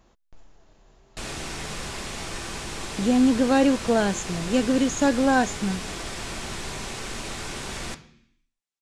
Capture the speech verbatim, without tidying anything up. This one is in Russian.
Я не говорю классно, я говорю согласна.